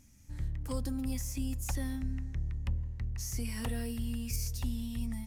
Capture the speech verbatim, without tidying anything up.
Pod měsícem si hrají stíny,